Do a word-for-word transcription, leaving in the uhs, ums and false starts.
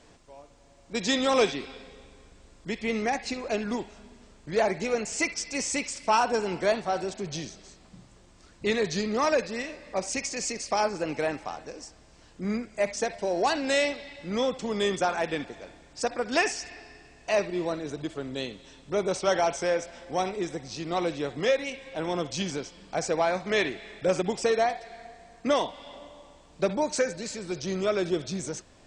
the genealogy. Between Matthew and Luke, we are given sixty-six fathers and grandfathers to Jesus. In a genealogy of sixty-six fathers and grandfathers, except for one name, no two names are identical. Separate list, everyone is a different name. Brother Swagart says one is the genealogy of Mary and one of Jesus. I say, why of Mary? Does the book say that? No. The book says this is the genealogy of Jesus.